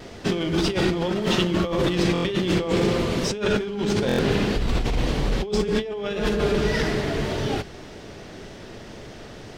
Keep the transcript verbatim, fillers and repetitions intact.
Всех новомучеников и исповедников Церкви Русской. После первой